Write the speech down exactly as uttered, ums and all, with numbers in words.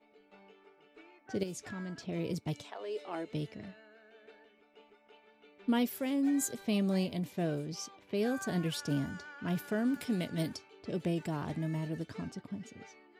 Today's commentary is by Kelly R. Baker. My friends, family, and foes fail to understand my firm commitment to obey God no matter the consequences.